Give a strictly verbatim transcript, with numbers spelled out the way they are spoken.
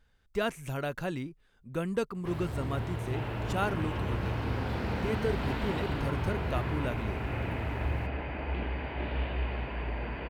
त्याच झाडाखाली गण्डकमृग जमातीचे चार लोक होते, ते तर भीतीने थरथर कापू लागले.